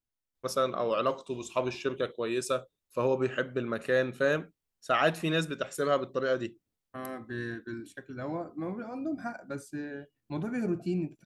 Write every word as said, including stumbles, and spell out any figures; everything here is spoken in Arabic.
مثلا او علاقته باصحاب الشركه كويسه، فهو بيحب المكان، فاهم؟ ساعات في ناس بتحسبها بالطريقه دي. اه ب- بالشكل ده هو ما هو عندهم حق، بس الموضوع بقى روتين، انت